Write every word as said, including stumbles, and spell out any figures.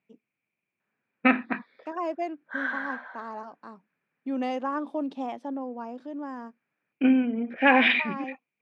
กลายเป็น อ้าว ตายแล้ว อ้าว อยู่ในร่างคนแคะ Snow White ขึ้นมา อืม ค่ะ ตาย